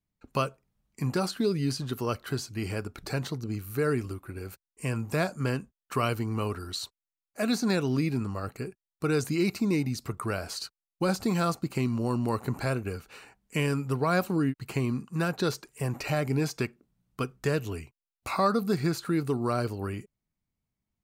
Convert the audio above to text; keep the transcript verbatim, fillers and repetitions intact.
But industrial usage of electricity had the potential to be very lucrative, and that meant driving motors. Edison had a lead in the market, but as the eighteen eighties progressed, Westinghouse became more and more competitive, and the rivalry became not just antagonistic, but deadly. Part of the history of the rivalry